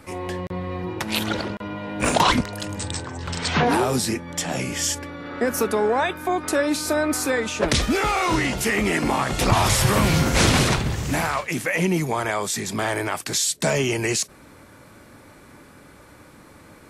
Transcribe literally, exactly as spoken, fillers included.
How's it taste? It's a delightful taste sensation. No eating in my classroom! Now, if anyone else is man enough to stay in this